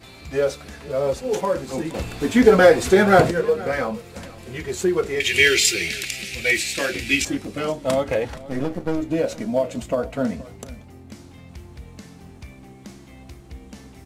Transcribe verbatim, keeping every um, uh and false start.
disc. Uh, it's a little hard to see, but you can imagine, stand right here and look down, and you can see what the engineers see when they start to D C propel. Oh, okay. They look at those discs and watch them start turning.